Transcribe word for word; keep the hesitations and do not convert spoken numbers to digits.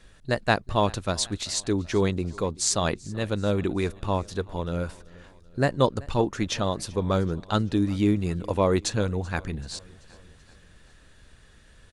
Let that part of us which is still joined in God's sight never know that we have parted upon earth. Let not the paltry chance of a moment undo the union of our eternal happiness.